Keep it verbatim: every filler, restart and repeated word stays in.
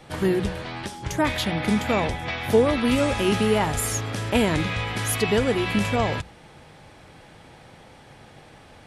include traction control, four-wheel A B S, and stability control.